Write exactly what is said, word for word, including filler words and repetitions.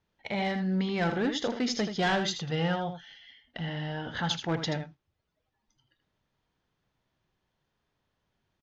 en meer rust? Of is dat juist wel uh, gaan sporten?